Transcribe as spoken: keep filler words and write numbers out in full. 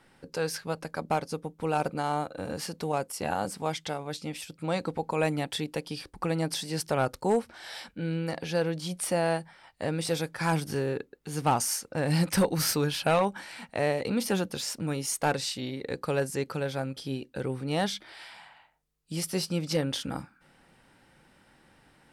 To jest chyba taka bardzo popularna y, sytuacja, zwłaszcza właśnie wśród mojego pokolenia, czyli takich pokolenia trzydziestolatków, y, że rodzice, y, myślę, że każdy z was y, to usłyszał y, i myślę, że też moi starsi koledzy i koleżanki również. Jesteś niewdzięczna.